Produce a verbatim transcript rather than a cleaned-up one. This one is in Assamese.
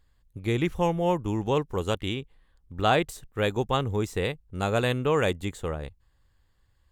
গেলিফৰ্মৰ দুৰ্বল প্ৰজাতি ব্লাইথছ ট্ৰেগোপান হৈছে নাগালেণ্ডৰ ৰাজ্যিক চৰাই।